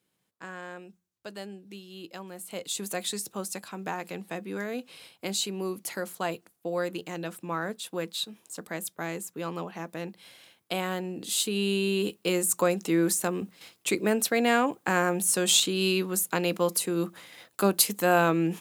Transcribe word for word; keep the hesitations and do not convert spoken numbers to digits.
Um, but then the illness hit. She was actually supposed to come back in February, and she moved her flight for the end of March, which, surprise, surprise, we all know what happened. And she is going through some treatments right now. Um, so she was unable to go to the um,